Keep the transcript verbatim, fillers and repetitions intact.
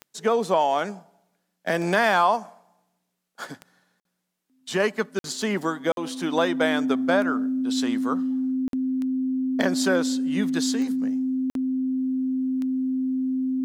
goes on, and now Jacob the deceiver goes to Laban the better deceiver and says, you've deceived me.